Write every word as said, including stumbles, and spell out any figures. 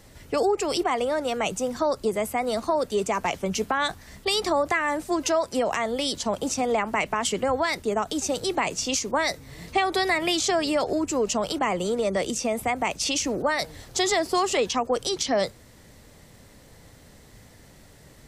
有屋主一百零二年买进后，也在三年后跌价百分之八。另一头大安附中也有案例，从一千两百八十六万跌到一千一百七十万。还有敦南立舍也有屋主从一百零一年的一千三百七十五万，整整缩水超过一成。